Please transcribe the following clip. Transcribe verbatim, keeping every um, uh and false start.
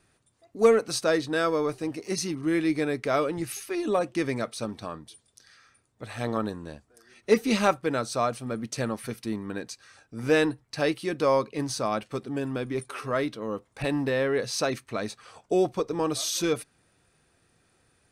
we're at the stage now where we're thinking, is he really going to go? And you feel like giving up sometimes. But hang on in there. If you have been outside for maybe ten or fifteen minutes, then take your dog inside, put them in maybe a crate or a penned area, a safe place, or put them on a surface